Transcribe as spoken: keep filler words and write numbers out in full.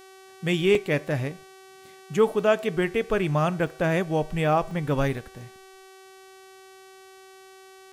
میں یہ کہتا ہے جو خدا کے بیٹے پر ایمان رکھتا ہے وہ اپنے آپ میں گواہی رکھتا ہے۔